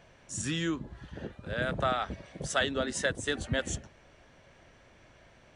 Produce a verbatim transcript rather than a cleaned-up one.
Zio, é, tá saindo ali setecentos metros